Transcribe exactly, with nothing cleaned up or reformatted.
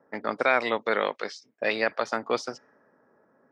encontrarlo, pero pues ahí ya pasan cosas.